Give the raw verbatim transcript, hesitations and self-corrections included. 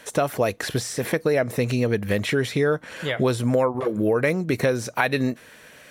stuff, like specifically I'm thinking of adventures here, yeah. was more rewarding because I didn't